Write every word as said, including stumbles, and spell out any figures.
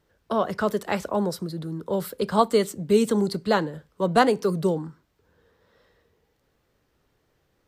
Oh, ik had dit echt anders moeten doen. Of ik had dit beter moeten plannen. Wat ben ik toch dom.